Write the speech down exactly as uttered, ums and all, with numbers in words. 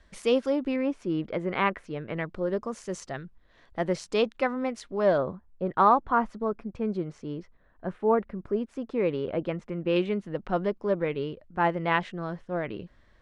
safely be received as an axiom in our political system that the state governments will, in all possible contingencies, afford complete security against invasions of the public liberty by the national authority.